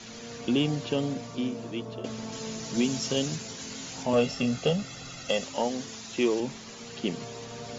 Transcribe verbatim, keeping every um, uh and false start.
Lim Cherng Yee Richard, Vincent Hoisington, and Ong Tjoe Kim.